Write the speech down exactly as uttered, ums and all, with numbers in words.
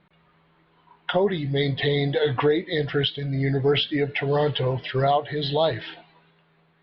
Cody maintained a great interest in the University of Toronto throughout his life.